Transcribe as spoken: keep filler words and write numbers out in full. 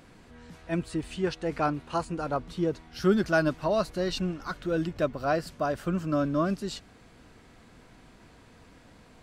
M C vier Steckern passend adaptiert. Schöne kleine Powerstation. Aktuell liegt der Preis bei fünf Euro neunundneunzig.